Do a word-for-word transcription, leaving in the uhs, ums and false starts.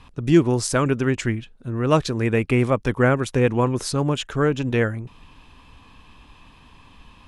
The bugles sounded the retreat, and reluctantly they gave up the ground which they had won with so much courage and daring.